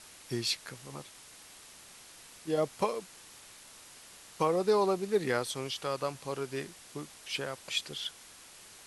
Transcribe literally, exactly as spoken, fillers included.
Değişik kafalar. Ya pa parodi olabilir ya. Sonuçta adam parodi bu şey yapmıştır.